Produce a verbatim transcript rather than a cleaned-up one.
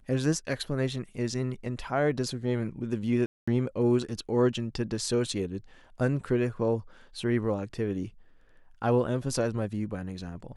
as this explanation is in entire disagreement with the view that the dream owes its origin to dissociated, uncritical cerebral activity. I will emphasize my view by an example.